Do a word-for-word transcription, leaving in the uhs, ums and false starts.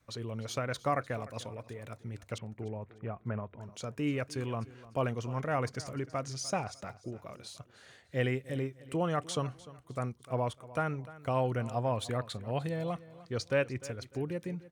silloin, jos sä edes karkealla tasolla tiedät, mitkä sun tulot ja menot on. Sä tiedät silloin, paljonko sun on realistista ylipäätänsä säästää kuukaudessa. Eli, eli tuon jakson, tämän, avaus, tämän kauden avausjakson ohjeilla, jos teet itsellesi budjetin,